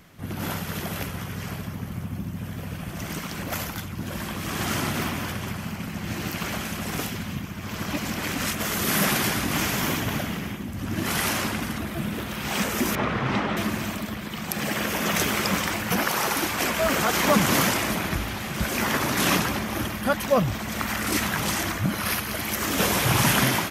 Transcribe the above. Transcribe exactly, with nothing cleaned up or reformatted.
Catch one.